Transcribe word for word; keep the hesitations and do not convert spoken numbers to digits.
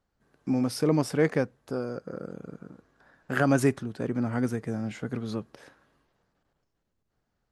ممثلة مصرية كانت آه، غمزت له تقريبا او حاجة زي كده، انا مش فاكر بالظبط.